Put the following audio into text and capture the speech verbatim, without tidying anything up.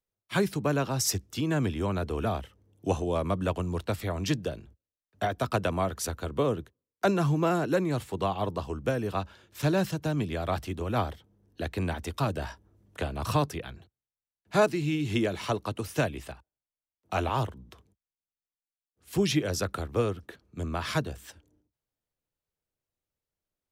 حيث بلغ ستين مليون دولار، وهو مبلغ مرتفع جداً. اعتقد مارك زكربيرغ أنهما لن يرفضا عرضه البالغ ثلاثة مليارات دولار، لكن اعتقاده كان خاطئاً. هذه هي الحلقة الثالثة، العرض. فوجئ زكربيرغ مما حدث.